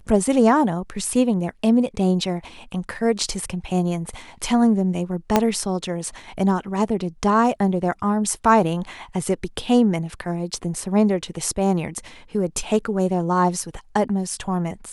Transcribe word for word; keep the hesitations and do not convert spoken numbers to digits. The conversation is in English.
Brasiliano, perceiving their imminent danger, encouraged his companions, telling them they were better soldiers and ought rather to die under their arms fighting, as it became men of courage, than surrender to the Spaniards, who would take away their lives with utmost torments.